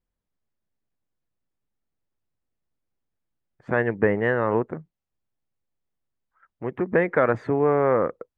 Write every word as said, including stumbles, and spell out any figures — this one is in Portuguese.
Saindo bem, né, na luta. Muito bem, cara. Sua.